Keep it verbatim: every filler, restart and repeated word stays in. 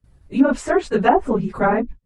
"You have searched the vessel," he cried.